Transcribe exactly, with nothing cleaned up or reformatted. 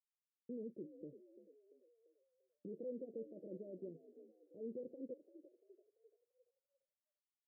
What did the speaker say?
Non tutto. Di fronte a questa tragedia è importante